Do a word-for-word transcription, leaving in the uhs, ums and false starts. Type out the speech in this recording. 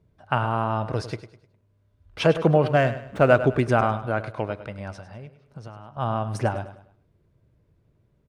a proste všetko možné sa dá kúpiť za, za akékoľvek peniaze, hej, za, a v zľave.